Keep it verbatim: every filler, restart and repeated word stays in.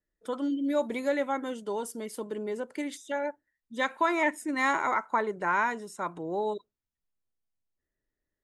Todo mundo me obriga a levar meus doces, minhas sobremesas, porque eles já, já conhecem, né, a, a qualidade, o sabor.